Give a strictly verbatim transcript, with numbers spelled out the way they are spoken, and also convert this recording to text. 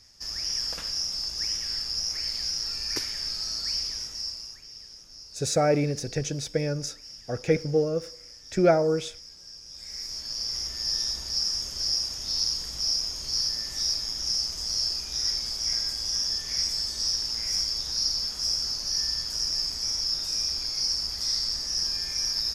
Society and its attention spans are capable of two hours.